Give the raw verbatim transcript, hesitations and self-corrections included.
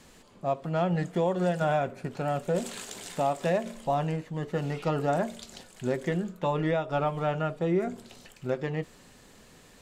अपना निचोड़ लेना है अच्छी तरह से ताकि पानी इसमें से निकल जाए, लेकिन तौलिया गर्म रहना चाहिए। लेकिन